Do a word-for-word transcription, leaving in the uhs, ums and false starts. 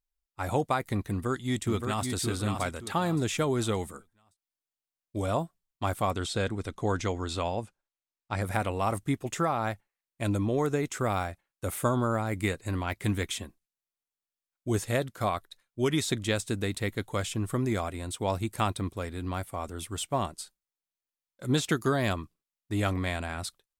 I hope I can convert you to agnosticism by the time the show is over." "Well," my father said with a cordial resolve, "I have had a lot of people try, and the more they try, the firmer I get in my conviction." With head cocked, Woody suggested they take a question from the audience while he contemplated my father's response. "Mister Graham," the young man asked,